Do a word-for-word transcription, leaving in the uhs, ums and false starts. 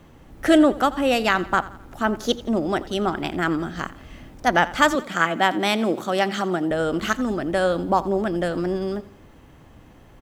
คือหนูก็พยายามปรับความคิดหนูเหมือนที่หมอแนะนำอะค่ะแต่แบบถ้าสุดท้ายแบบแม่หนูเขายังทำเหมือนเดิมทักหนูเหมือนเดิมบอกหนูเหมือนเดิมมัน